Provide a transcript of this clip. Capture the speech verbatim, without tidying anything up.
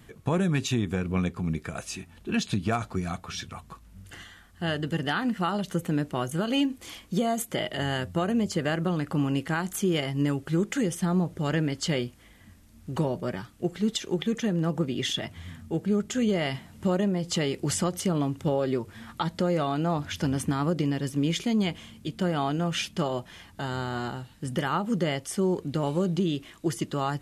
poremećaji verbalne komunikacije. To je nešto jako, jako široko. Dobar dan, hvala što ste me pozvali. Jeste, poremećaj verbalne komunikacije ne uključuje samo poremećaj govora. Uključ, uključuje mnogo više. Uključuje poremećaj u socijalnom polju, a to je ono što nas navodi na razmišljanje i to je ono što a, zdravu decu dovodi u situaciju